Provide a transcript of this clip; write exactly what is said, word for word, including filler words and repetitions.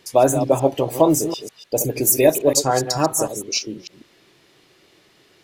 Das weisen die Behauptungen von sich, dass mittels Werturteilen Tatsachen beschrieben